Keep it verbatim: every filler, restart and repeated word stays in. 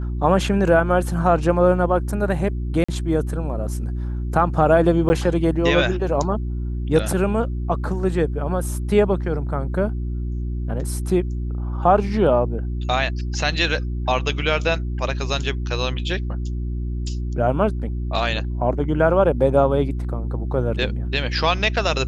Ama şimdi Real Madrid'in harcamalarına baktığında da hep genç bir yatırım var aslında. Tam parayla bir başarı geliyor Değil olabilir mi? ama yatırımı evet. akıllıca yapıyor. Ama City'ye bakıyorum kanka. Yani City harcıyor abi. Aynen. Sence Arda Güler'den para kazanacak, kazanabilecek mi? Real Madrid mi? Aynen. Arda Güler var ya bedavaya gitti kanka, bu kadar değil, değil mi? Şu an ne kadardı